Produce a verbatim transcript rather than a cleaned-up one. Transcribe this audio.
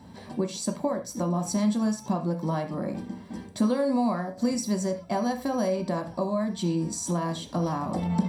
which supports the Los Angeles Public Library. To learn more, please visit L F L A dot org slash allowed.